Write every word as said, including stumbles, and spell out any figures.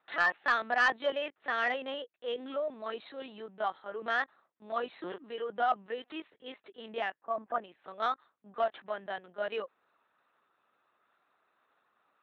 मराठा साम्राज्यले चाँडै नै एङ्ग्लो मैसूर युद्धहरूमा मैसूर विरुद्ध ब्रिटिश इस्ट इन्डिया कम्पनीसँग गठबन्धन गर्यो।